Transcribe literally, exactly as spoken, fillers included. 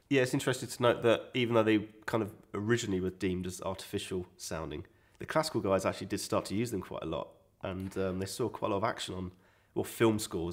Yeah, it's interesting to note that even though they kind of originally were deemed as artificial sounding, the classical guys actually did start to use them quite a lot, and um, they saw quite a lot of action on, well, film scores